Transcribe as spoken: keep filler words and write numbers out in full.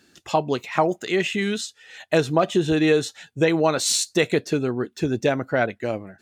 public health issues as much as it is they want to stick it to the to the Democratic governor.